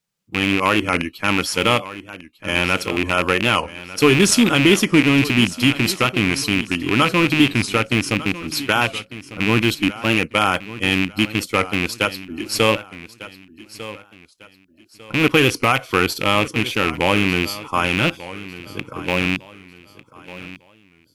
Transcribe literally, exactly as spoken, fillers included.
when you already have your camera set up, and that's what we have right now. So in this scene, I'm basically going to be deconstructing the scene for you. We're not going to be constructing something from scratch. I'm going to just be playing it back and deconstructing the steps for you. So I'm going to play this back first. Uh, let's make sure our volume is high enough. I think our volume